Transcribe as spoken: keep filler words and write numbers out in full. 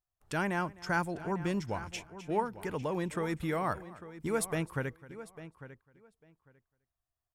Dine out, travel, or binge watch, or get a low intro A P R. U S Bank Credit. U S Bank Credit.